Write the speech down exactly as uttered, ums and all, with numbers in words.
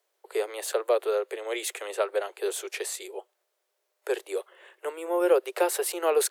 che mi ha salvato dal primo rischio mi salverà anche dal successivo. Per Dio, non mi muoverò di casa sino allo